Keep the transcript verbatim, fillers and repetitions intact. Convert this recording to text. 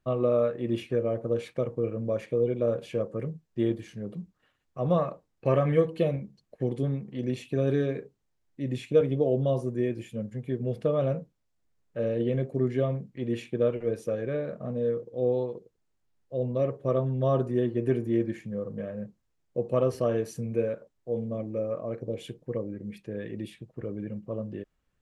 Onlarla ilişkiler, arkadaşlıklar kurarım, başkalarıyla şey yaparım diye düşünüyordum. Ama param yokken kurduğum ilişkileri ilişkiler gibi olmazdı diye düşünüyorum. Çünkü muhtemelen e, yeni kuracağım ilişkiler vesaire hani o onlar param var diye gelir diye düşünüyorum yani. O para sayesinde onlarla arkadaşlık kurabilirim işte ilişki kurabilirim falan diye.